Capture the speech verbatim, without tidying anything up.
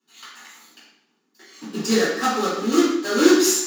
You did a couple of loop, the loops,